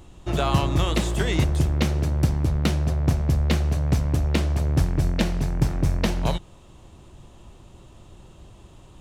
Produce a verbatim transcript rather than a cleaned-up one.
Down the street.